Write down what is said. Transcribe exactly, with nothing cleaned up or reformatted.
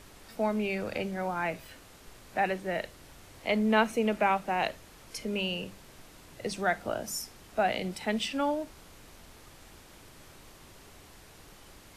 form you in your life. That is it. And nothing about that, to me, is reckless. But intentional,